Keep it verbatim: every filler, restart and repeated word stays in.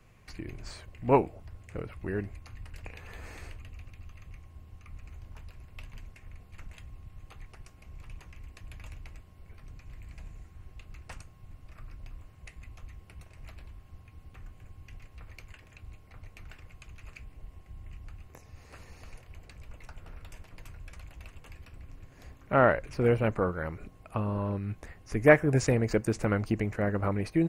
Students. Whoa, that was weird. Alright, so there's my program. Um, it's exactly the same, except this time I'm keeping track of how many students